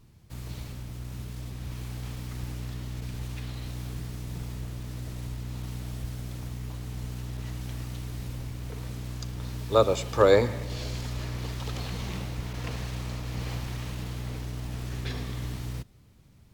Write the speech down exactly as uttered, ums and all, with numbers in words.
Let us pray.